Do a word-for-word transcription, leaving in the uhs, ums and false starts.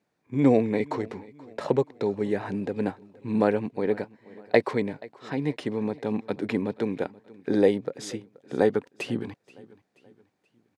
ꯅꯣꯡꯅ ꯑꯩꯈꯣꯏꯕꯨ ꯊꯕꯛ ꯇꯧꯕ ꯌꯥꯍꯟꯗꯕꯅ ꯃꯔꯝ ꯑꯣꯏꯔꯒ ꯑꯩꯈꯣꯏꯅ ꯍꯥꯏꯅꯈꯤꯕ ꯃꯇꯝ ꯑꯗꯨꯒꯤ ꯃꯇꯨꯡꯗ ꯂꯩꯕ ꯑꯁꯤ ꯂꯥꯏꯕꯛ ꯊꯤꯕꯅꯤ꯫